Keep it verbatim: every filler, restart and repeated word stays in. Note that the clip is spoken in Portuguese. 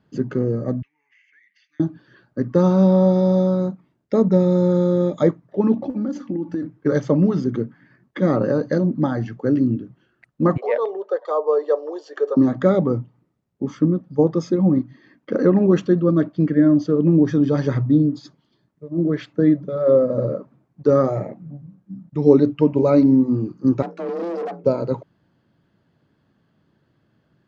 né? Aí tá, tá, tá. Aí quando começa a luta, essa música, cara, é, é mágico, é lindo. Mas quando a luta acaba e a música também acaba, o filme volta a ser ruim. Cara, eu não gostei do Anakin criança, eu não gostei do Jar Jar Binks, eu não gostei da, da do rolê todo lá em, em da, da